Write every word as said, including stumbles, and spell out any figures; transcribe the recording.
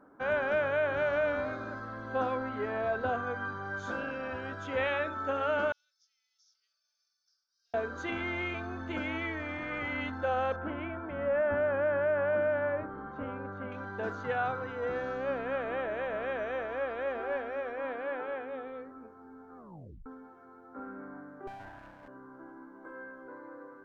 风也冷，时间的冷静地狱的平面，轻轻的香烟。